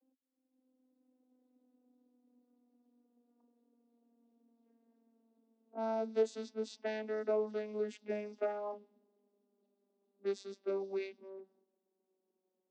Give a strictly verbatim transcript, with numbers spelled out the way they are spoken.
Uh, this is the standard Old English game file. This is Bill Wheaton.